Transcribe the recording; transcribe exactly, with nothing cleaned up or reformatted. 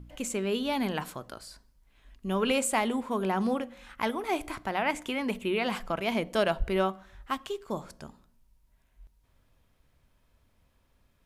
que se veían en las fotos. Nobleza, lujo, glamour, algunas de estas palabras quieren describir a las corridas de toros, pero ¿a qué costo?